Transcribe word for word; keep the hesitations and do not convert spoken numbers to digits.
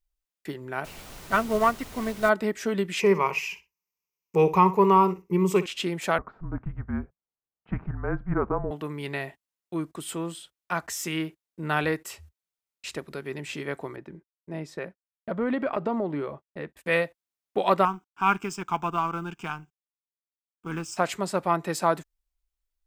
Filmler. Ben romantik komedilerde hep şöyle bir şey var. Volkan Konak'ın Mimoza Çiçeğim şarkısındaki gibi çekilmez bir adam oldum yine. Uykusuz, aksi, nalet. İşte bu da benim şive komedim. Neyse. Ya böyle bir adam oluyor hep ve bu adam herkese kaba davranırken böyle saçma sapan tesadüf